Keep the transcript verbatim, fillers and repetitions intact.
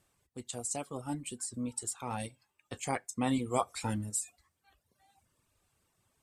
which are several hundreds of meters high, attract many rock climbers.